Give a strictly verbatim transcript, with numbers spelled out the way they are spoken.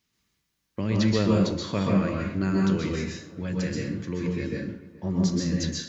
Rhaid gweld yn chwarae nadwydd wedyn flwyddyn, ond nid.